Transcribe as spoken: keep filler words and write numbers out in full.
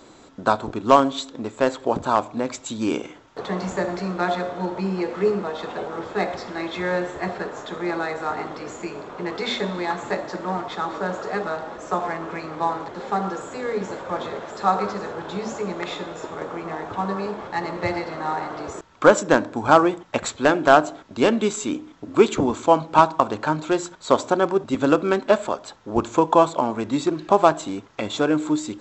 that will be launched in the first quarter of next year. The twenty seventeen budget will be a green budget that will reflect Nigeria's efforts to realize our N D C. In addition, we are set to launch our first ever sovereign green bond to fund a series of projects targeted at reducing emissions for a greener economy and embedded in our N D C. President Buhari explained that the N D C, which will form part of the country's sustainable development effort, would focus on reducing poverty, ensuring food security,